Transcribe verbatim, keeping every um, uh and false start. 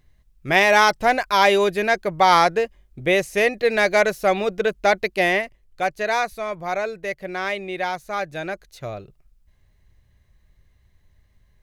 Marathon आयोजनक बाद Besant नगर समुद्र तटकेँ कचरासँ भरल देखनाइ निराशाजनक छल।